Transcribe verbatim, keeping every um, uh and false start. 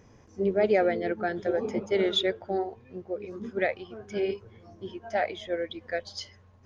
Ni bariya banyarwanda bategereje ko ngo imvura ihite ihita ijoro rigacya.